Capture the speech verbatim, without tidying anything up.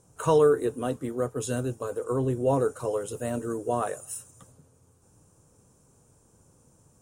Color it might be represented by the early watercolors of Andrew Wyeth.